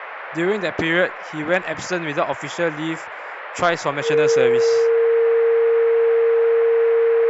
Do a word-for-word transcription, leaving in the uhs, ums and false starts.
During that period, he went absent without official leave thrice from national service.